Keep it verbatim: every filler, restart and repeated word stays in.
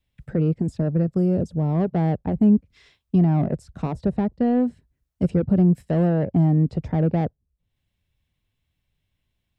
pretty conservatively as well. But I think, you know, it's cost effective if you're putting filler in to try to get